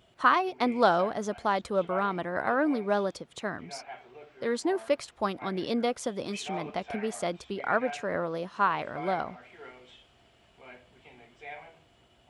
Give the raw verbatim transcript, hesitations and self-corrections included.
High and low, as applied to a barometer, are only relative terms. There is no fixed point on the index of the instrument that can be said to be arbitrarily high or low.